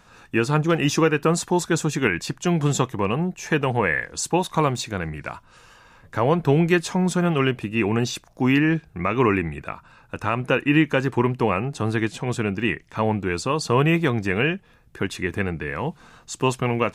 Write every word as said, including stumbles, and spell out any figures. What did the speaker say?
이어서 한 주간 이슈가 됐던 스포츠계 소식을 집중 분석해보는 최동호의 스포츠 칼럼 시간입니다. 강원 동계 청소년 올림픽이 오는 십구 일 막을 올립니다. 다음 달 일 일까지 보름 동안 전 세계 청소년들이 강원도에서 선의의 경쟁을 펼치게 되는데요. 스포츠 평론가